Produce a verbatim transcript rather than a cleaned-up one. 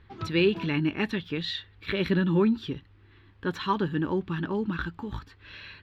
Twee kleine ettertjes kregen een hondje. Dat hadden hun opa en oma gekocht.